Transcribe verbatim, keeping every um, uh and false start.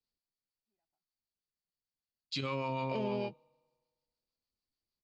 Eh, Yo,